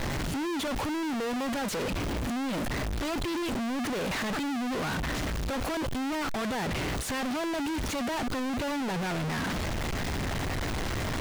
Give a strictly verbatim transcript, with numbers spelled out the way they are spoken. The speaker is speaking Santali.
ᱤᱧ ᱡᱚᱠᱷᱚᱱᱤᱧ ᱞᱟᱹᱭ ᱞᱮᱫᱟ ᱡᱮ ᱱᱤᱭᱟᱹ ᱯᱮ ᱴᱤᱲᱤᱡ ᱢᱩᱫᱽᱨᱮ ᱦᱟᱹᱴᱤᱧ ᱦᱩᱭᱩᱜᱼᱟ, ᱛᱚᱠᱷᱚᱱ ᱤᱧᱟᱹᱜ ᱚᱰᱟᱨ ᱥᱟᱨᱵᱷᱟᱨ ᱞᱟᱹᱜᱤᱫ ᱪᱮᱫᱟᱜ ᱫᱩᱭ ᱴᱟᱲᱟᱝ ᱞᱟᱜᱟᱣ ᱮᱱᱟ?